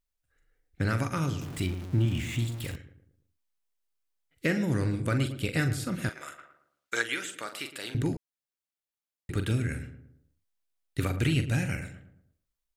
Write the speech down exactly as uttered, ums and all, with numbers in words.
Men han var alltid nyfiken. En morgon var Nicke ensam hemma och höll just på att hitta en bok på dörren. Det var brevbäraren.